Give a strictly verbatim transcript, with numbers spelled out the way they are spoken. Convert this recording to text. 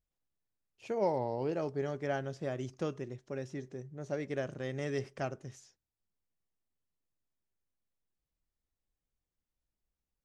Yo hubiera opinado que era, no sé, Aristóteles, por decirte. No sabía que era René Descartes.